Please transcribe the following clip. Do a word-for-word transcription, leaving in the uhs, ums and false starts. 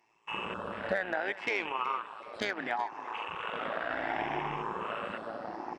这能进吗？进不了。